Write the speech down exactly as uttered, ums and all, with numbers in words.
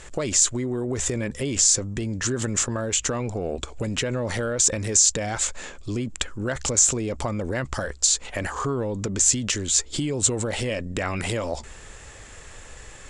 Twice we were within an ace of being driven from our stronghold when General Harris and his staff leaped recklessly upon the ramparts and hurled the besiegers heels over head downhill.